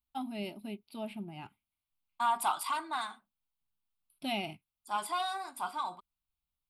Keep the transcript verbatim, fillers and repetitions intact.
会会做什么呀？啊，早餐吗？对，早餐早餐我不。